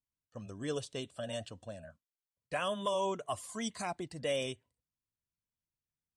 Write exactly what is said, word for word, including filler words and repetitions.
from the Real Estate Financial Planner. Download a free copy today